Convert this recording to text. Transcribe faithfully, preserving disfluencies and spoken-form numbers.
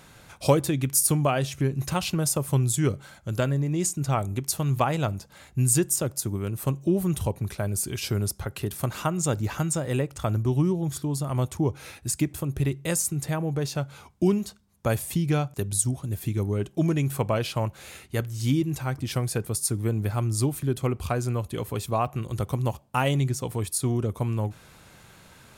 Heute gibt es zum Beispiel ein Taschenmesser von Syr und dann in den nächsten Tagen gibt es von Weiland einen Sitzsack zu gewinnen, von Oventrop ein kleines schönes Paket, von Hansa die Hansa Elektra, eine berührungslose Armatur. Es gibt von P D S einen Thermobecher und bei Figa, der Besuch in der Figa World, unbedingt vorbeischauen. Ihr habt jeden Tag die Chance, etwas zu gewinnen. Wir haben so viele tolle Preise noch, die auf euch warten und da kommt noch einiges auf euch zu. Da kommen noch